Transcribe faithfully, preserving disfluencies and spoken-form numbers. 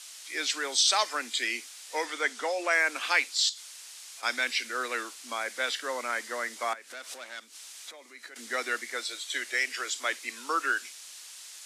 Israel's sovereignty over the Golan Heights. I mentioned earlier my best girl and I going by Bethlehem, told we couldn't go there because it's too dangerous, might be murdered.